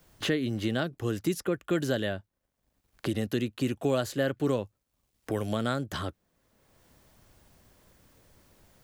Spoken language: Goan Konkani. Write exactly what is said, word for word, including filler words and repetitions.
च्या इंजिनाक भलतीच कटकट जाल्या. कितें तरी किरकोळ आसल्यार पुरो, पूण मनांत धाक